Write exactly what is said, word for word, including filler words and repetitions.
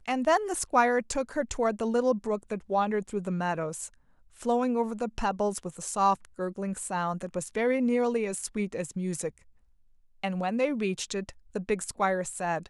And then the squire took her toward the little brook that wandered through the meadows, flowing over the pebbles with a soft gurgling sound that was very nearly as sweet as music. And when they reached it, the big squire said,